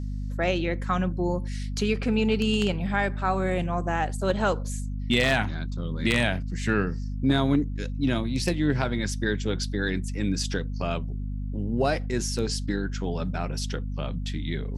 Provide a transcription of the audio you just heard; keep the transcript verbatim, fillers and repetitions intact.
right? You're accountable to your community and your higher power and all that. So it helps. Yeah. Yeah, totally. Yeah, for sure. Now, when, you know, you said you were having a spiritual experience in the strip club. What is so spiritual about a strip club to you?